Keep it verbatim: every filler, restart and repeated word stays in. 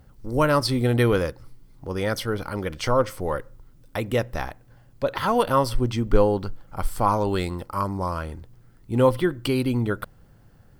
What else are you going to do with it? Well, the answer is I'm going to charge for it. I get that. But how else would you build a following online? You know, if you're gating your